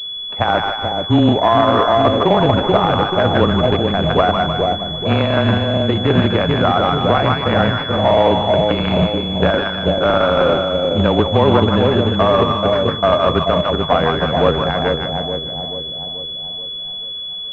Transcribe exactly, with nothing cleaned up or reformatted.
cats who are uh, thorn in the side, as one would think at West. And they did it again. Uh, Brian Ferentz called a game that, uh, you know, was more reminiscent of, uh, of a dumpster fire than it was an aggregate.